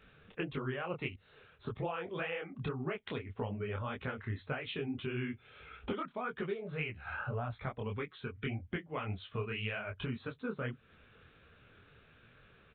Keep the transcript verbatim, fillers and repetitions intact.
into reality, supplying lamb directly from their high country station to the good folk of N Z. The last couple of weeks have been big ones for the uh, two sisters. They